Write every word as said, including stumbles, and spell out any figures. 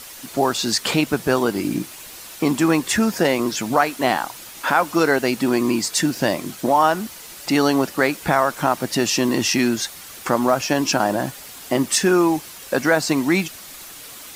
Force's capability in doing two things right now. How good are they doing these two things? One, dealing with great power competition issues from Russia and China, and two, addressing regional